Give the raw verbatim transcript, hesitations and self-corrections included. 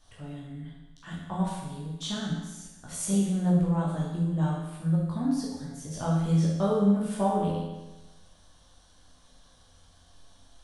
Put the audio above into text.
Twin, I offer you a chance of saving the brother you love from the consequences of his own folly.